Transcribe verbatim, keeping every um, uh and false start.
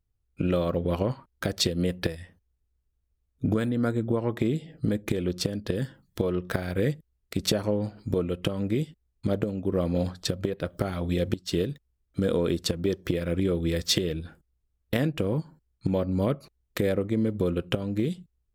loro woko ka ce mitte. Gweni ma gigwokogi me kelo cente pol kare gicako bolo tonggi ma dong guromo cabit apar wi abicel me o i cabit pyera aryo wi acel. Ento mot mot kerogi me bolo tonggi